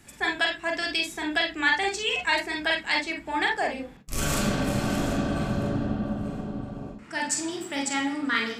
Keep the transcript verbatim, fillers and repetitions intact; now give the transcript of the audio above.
સંકલ્પ હતો તે સંકલ્પ માતાજીએ આ સંકલ્પ આજે પૂર્ણ કર્યો. કચ્છની પ્રજાનું માનિક